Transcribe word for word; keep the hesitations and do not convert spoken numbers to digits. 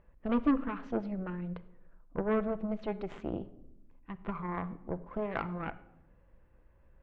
If anything crosses your mind, a word with Mister DeC at the hall will clear it all up.